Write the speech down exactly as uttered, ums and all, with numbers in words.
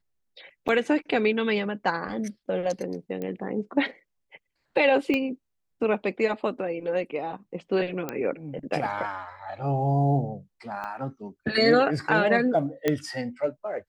Por eso es que a mí no me llama tanto la atención el Times Square. Pero sí, su respectiva foto ahí, ¿no? De que, ah, estuve en Nueva York, en Times Square. Claro, claro, tú. Luego, Es como ahora, tam- el Central Park.